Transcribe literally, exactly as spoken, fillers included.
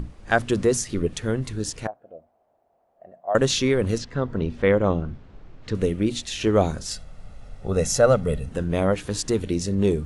After this he returned to his capital, and Ardashir and his company fared on till they reached Shiraz, where they celebrated the marriage festivities anew.